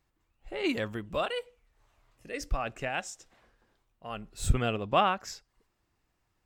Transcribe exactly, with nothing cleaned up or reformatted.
Hey everybody! Today's podcast on Swim Out of the Box